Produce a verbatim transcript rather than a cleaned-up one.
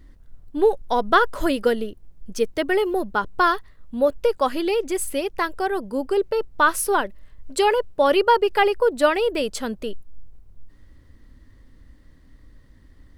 ମୁଁ ଅବାକ୍ ହୋଇଗଲି, ଯେତେବେଳେ ମୋ ବାପା ମୋତେ କହିଲେ ଯେ ସେ ତାଙ୍କର ଗୁଗଲ୍ ପେ' ପାସୱାର୍ଡ ଜଣେ ପରିବା ବିକାଳିକୁ ଜଣେଇ ଦେଇଛନ୍ତି।